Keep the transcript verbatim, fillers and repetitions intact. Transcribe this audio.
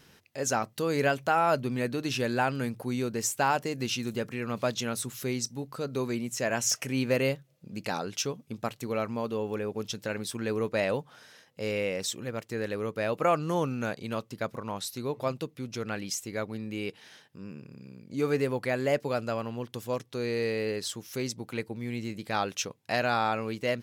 Esatto, in realtà duemiladodici è l'anno in cui io d'estate decido di aprire una pagina su Facebook dove iniziare a scrivere di calcio, in particolar modo volevo concentrarmi sull'europeo e sulle partite dell'europeo, però non in ottica pronostico quanto più giornalistica, quindi mh, io vedevo che all'epoca andavano molto forte su Facebook le community di calcio, erano i tempi